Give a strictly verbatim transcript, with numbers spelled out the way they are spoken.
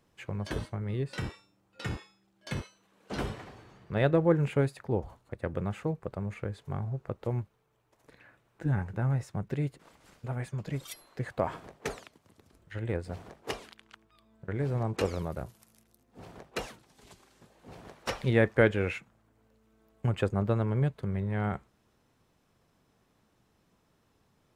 Что у нас тут с вами есть? Но я доволен, что я стекло хотя бы нашел, потому что я смогу потом... Так, давай смотреть. Давай смотреть. Ты кто? Железо. Железо нам тоже надо. И опять же... Вот сейчас на данный момент у меня...